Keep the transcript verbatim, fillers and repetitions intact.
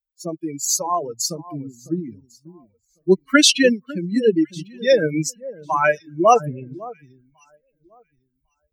something solid, something real. Well, Christian community begins by loving